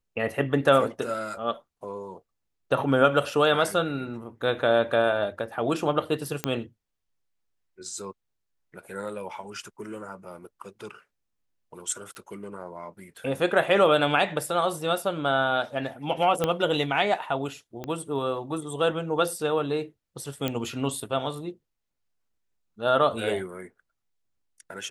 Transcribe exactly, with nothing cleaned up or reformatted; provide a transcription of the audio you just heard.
يعني تحب انت ت- فانت اه اه تاخد من المبلغ شويه يعني مثلا، ك ك ك كتحوشه مبلغ تاني تصرف منه. بالظبط. لكن انا لو حوشت كله انا هبقى متقدر، ولو صرفت كله انا هبقى عبيط، هي فاهم؟ فكره حلوه انا معاك، بس انا قصدي مثلا ما يعني م- معظم المبلغ اللي معايا احوشه، وجزء وجزء صغير منه بس هو اللي ايه اصرف منه، مش النص، فاهم قصدي؟ ده رايي يعني. ايوه ايوه. انا